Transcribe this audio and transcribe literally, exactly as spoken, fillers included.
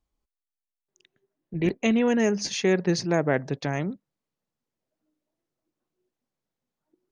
Did anyone else share this lab at the time?